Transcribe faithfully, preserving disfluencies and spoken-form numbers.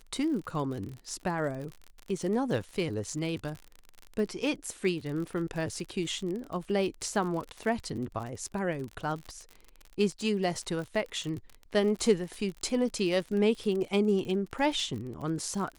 Too common, Sparrow, is another fearless neighbour, but its freedom from persecution, of late somewhat threatened by sparrow clubs, is due less to affection than to the futility of making any impression on such